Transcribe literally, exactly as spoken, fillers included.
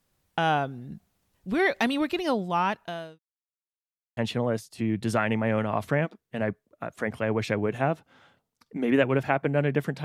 um, we're, I mean, we're getting a lot of intentional as to designing my own off-ramp. And I, uh, frankly, I wish I would have. Maybe that would have happened on a different time.